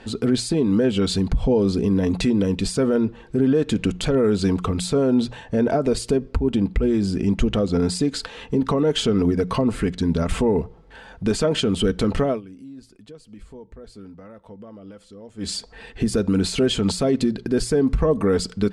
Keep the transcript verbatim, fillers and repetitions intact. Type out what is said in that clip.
rescind measures imposed in nineteen ninety-seven related to terrorism concerns and other steps put in place in two thousand six in connection with the conflict in Darfur. The sanctions were temporarily eased just before President Barack Obama left the office. His administration cited the same progress the